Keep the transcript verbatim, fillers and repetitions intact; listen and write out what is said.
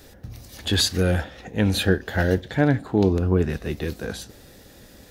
just the insert card. Kind of cool the way that they did this.